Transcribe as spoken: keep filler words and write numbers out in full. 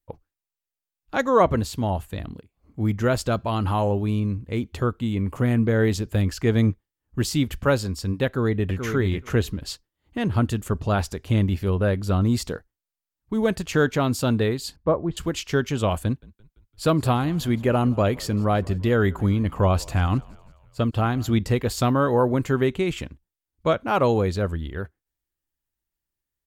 I grew up in a small family. We dressed up on Halloween, ate turkey and cranberries at Thanksgiving, received presents and decorated a tree at Christmas, and hunted for plastic candy-filled eggs on Easter. We went to church on Sundays, but we switched churches often. Sometimes we'd get on bikes and ride to Dairy Queen across town. Sometimes we'd take a summer or winter vacation, but not always every year.